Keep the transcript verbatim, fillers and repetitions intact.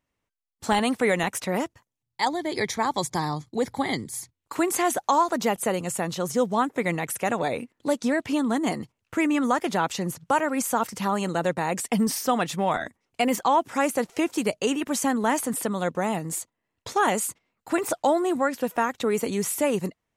Planning for your next trip? Elevate your travel style with Quince. Quince has all the jet-setting essentials you'll want for your next getaway, like European linen, premium luggage options, buttery soft Italian leather bags, and so much more. And is all priced at fifty to eighty percent less than similar brands. Plus, Quince only works with factories that use safe and